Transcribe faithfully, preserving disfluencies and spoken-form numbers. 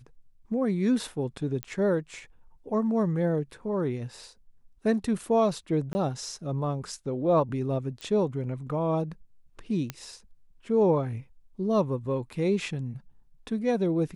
more useful to the Church, or more meritorious, than to foster thus amongst the well-beloved children of God peace, joy, love of vocation, together with